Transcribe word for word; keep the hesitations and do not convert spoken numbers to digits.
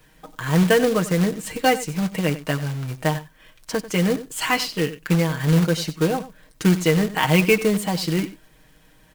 안다는 것에는 세 가지 형태가 있다고 합니다. 첫째는 사실을 그냥 아는 것이고요. 둘째는 알게 된 사실을